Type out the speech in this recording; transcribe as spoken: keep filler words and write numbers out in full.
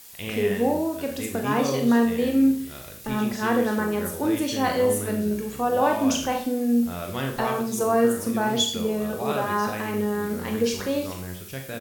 okay, wo gibt es Bereiche in meinem Leben, ähm, gerade wenn man jetzt unsicher ist, wenn du vor Leuten sprechen ähm, sollst zum Beispiel oder eine, ein Gespräch